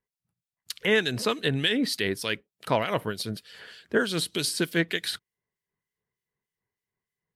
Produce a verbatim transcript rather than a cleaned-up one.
And in some, in many states, like Colorado, for instance, there's a specific